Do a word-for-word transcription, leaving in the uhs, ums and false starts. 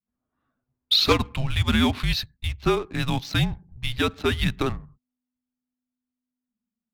Sartu LibreOffice hitza edo zein bilatzailetan.